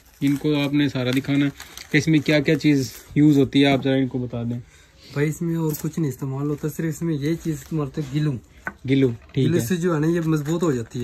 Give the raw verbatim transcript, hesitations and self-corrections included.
इनको आपने सारा दिखाना है। इसमें क्या क्या चीज़ यूज़ होती है आप ज़रा इनको बता दें। भाई इसमें और कुछ नहीं इस्तेमाल होता, सिर्फ इसमें ये चीज़ इस्तेमाल होता है गिलू गिलू ठीक है, इससे जो है ना ये मजबूत हो जाती है।